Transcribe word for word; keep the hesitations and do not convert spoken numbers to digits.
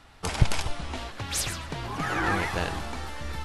Alright then.